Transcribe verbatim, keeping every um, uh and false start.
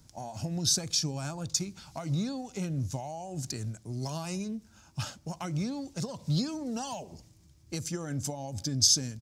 uh, homosexuality? Are you involved in lying? Are you, look, you know if you're involved in sin.